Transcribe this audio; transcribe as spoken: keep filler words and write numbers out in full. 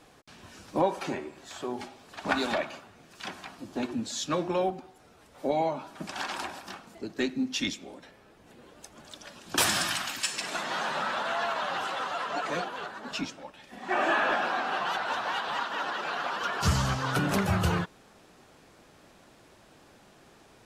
Okay, so what do you like? The Dayton Snow Globe or the Dayton Cheese Board? Okay, the Cheese Board.